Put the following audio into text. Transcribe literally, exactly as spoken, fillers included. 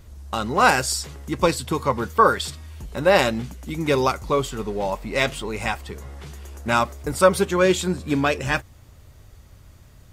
Unless you place the tool cupboard first, and then you can get a lot closer to the wall if you absolutely have to. Now, in some situations, you might have